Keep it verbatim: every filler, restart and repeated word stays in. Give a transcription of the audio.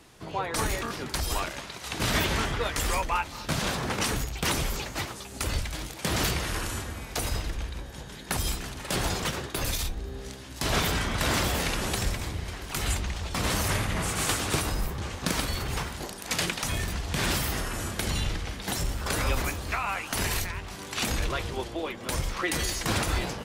Acquire to the slaughter. Ready for good, robots. Hurry up and die, I'd like to avoid more prisons.